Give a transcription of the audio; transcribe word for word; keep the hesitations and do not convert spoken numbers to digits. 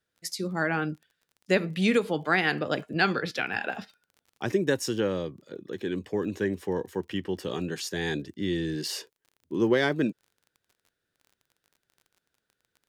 It's too hard on, they have a beautiful brand, but like the numbers don't add up. I think that's such a, like an important thing for, for people to understand is the way I've been